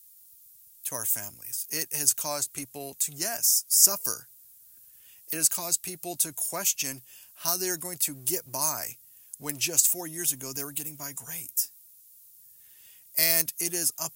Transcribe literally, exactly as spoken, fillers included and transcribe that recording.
to our families. It has caused people to, yes, suffer. It has caused people to question how they are going to get by when just four years ago they were getting by great. And it is up